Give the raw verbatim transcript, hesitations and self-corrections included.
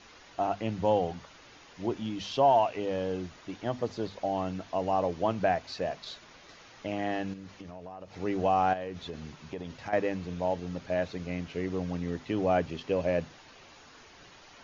uh, in vogue, what you saw is the emphasis on a lot of one-back sets, and you know, a lot of three wides and getting tight ends involved in the passing game. So even when you were two wides, you still had